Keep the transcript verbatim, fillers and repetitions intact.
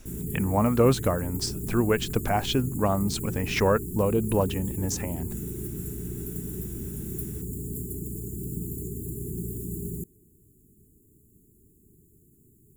in one of those gardens through which the passage runs with a short, loaded bludgeon in his hand.